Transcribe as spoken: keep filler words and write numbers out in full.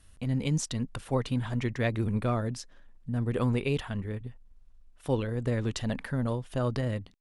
In an instant, the fourteen hundred dragoon guards numbered only eight hundred. Fuller, their lieutenant colonel, fell dead.